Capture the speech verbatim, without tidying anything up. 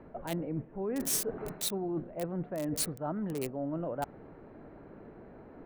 einen Impuls zu eventuellen Zusammenlegungen oder